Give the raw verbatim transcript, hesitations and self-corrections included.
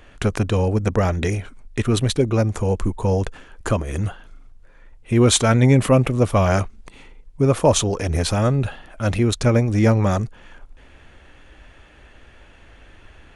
At the door with the brandy, it was Mister Glenthorpe who called, "Come in." He was standing in front of the fire, with a fossil in his hand, and he was telling the young man